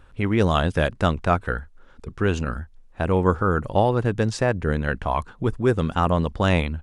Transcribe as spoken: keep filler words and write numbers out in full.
He realized that Dunk Tucker, the prisoner, had overheard all that had been said during their talk with Witham out on the plain.